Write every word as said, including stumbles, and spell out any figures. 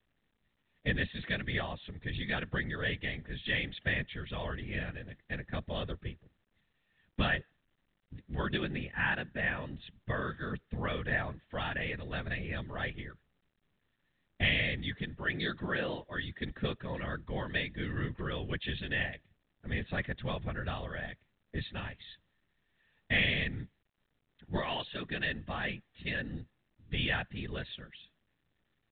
And this is going to be awesome because you got to bring your A game because James Fancher's already in and a, and a couple other people. But we're doing the Out of Bounds Burger Throwdown Friday at eleven a.m. right here. And you can bring your grill or you can cook on our Gourmet Guru grill, which is an egg. I mean, it's like a twelve hundred dollar egg. It's nice. And we're also going to invite ten V I P listeners.